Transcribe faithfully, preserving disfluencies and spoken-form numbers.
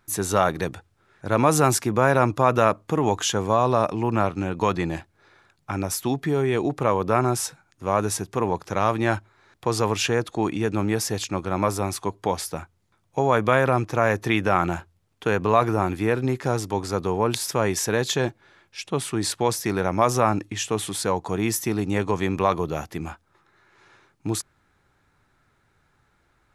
Zagreb. Ramazanski Bajram pada prvog ševala lunarne godine, a nastupio je upravo danas, dvadeset prvog travnja, po završetku jednomjesečnog ramazanskog posta. Ovaj Bajram traje tri dana. To je blagdan vjernika zbog zadovoljstva i sreće što su ispostili Ramazan i što su se okoristili njegovim blagodatima. Mus